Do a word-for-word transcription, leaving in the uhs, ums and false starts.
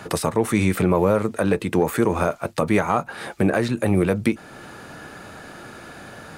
تصرفه في الموارد التي توفرها الطبيعة من أجل أن يلبي